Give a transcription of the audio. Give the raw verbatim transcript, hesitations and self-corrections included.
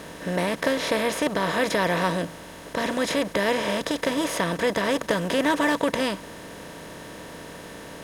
मैं कल शहर से बाहर जा रहा हूँ, पर मुझे डर है कि कहीं सांप्रदायिक दंगे ना भड़क उठें।